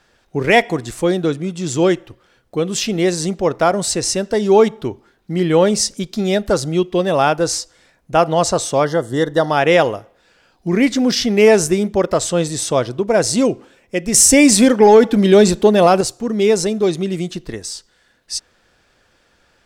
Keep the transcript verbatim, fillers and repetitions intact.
O recorde foi em dois mil e dezoito, quando os chineses importaram sessenta e oito milhões e quinhentas mil toneladas da nossa soja verde e amarela. O ritmo chinês de importações de soja do Brasil é de seis vírgula oito milhões de toneladas por mês em dois mil e vinte e três.